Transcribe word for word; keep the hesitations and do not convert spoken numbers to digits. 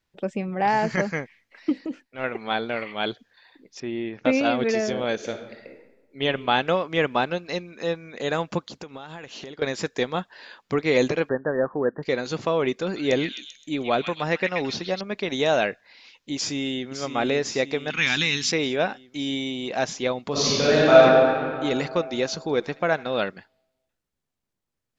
otro sin brazo. Normal, normal. Sí, Sí, pasaba muchísimo pero eso. Mi hermano, mi hermano en- en- en- era un poquito más argel con ese tema, porque él de repente había juguetes que eran sus favoritos y él igual por más de que no use ya no me quería dar. Y si mi mamá le decía que me regale, él se iba y hacía un pocito en el patio y él escondía sus juguetes para no darme.